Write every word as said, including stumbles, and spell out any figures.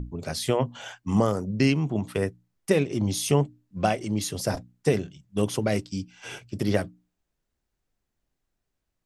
communication mandé pour me faire telle émission, bah émission ça telle. Donc son bail qui qui était déjà